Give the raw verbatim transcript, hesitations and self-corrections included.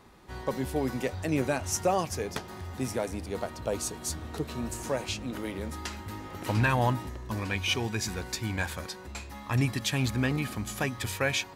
But before we can get any of that started, these guys need to go back to basics, cooking fresh ingredients. From now on, I'm going to make sure this is a team effort. I need to change the menu from fake to fresh